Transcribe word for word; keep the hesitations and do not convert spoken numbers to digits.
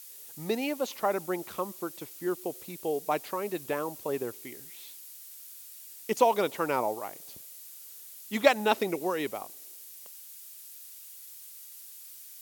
Many of us try to bring comfort to fearful people by trying to downplay their fears. It's all going to turn out all right. You've got nothing to worry about.